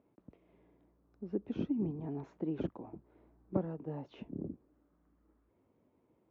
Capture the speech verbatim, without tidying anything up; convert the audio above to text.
запиши меня на стрижку бородач